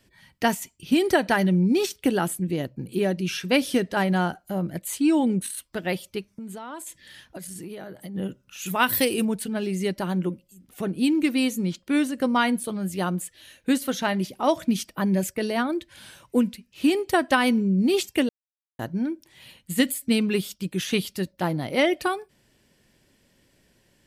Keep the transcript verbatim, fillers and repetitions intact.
dass hinter deinem Nicht-Gelassenwerden eher die Schwäche deiner ähm, Erziehungsberechtigten saß. Also es ist eher eine schwache, emotionalisierte Handlung von ihnen gewesen, nicht böse gemeint, sondern sie haben es höchstwahrscheinlich auch nicht anders gelernt. Und hinter deinem Nicht-Gelassenwerden sitzt nämlich die Geschichte deiner Eltern,